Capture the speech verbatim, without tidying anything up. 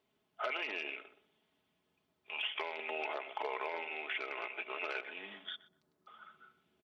همه دوستان و همکاران و شنوندگان عزیز